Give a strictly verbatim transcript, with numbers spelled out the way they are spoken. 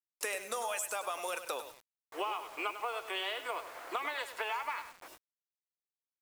Te no estaba muerto. ¡Wow! No puedo creerlo. ¡No me lo esperaba!